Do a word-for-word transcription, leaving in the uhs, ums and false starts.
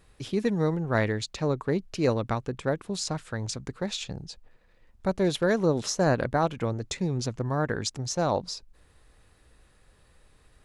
The heathen Roman writers tell a great deal about the dreadful sufferings of the Christians, but there is very little said about it on the tombs of the martyrs themselves.